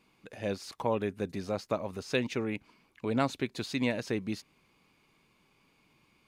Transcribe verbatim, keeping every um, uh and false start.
has called it the disaster of the century. We now speak to senior S A B C